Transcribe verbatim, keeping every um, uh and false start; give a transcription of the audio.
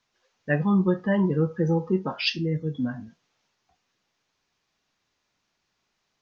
La Grande-Bretagne est représentée par Shelley Rudman.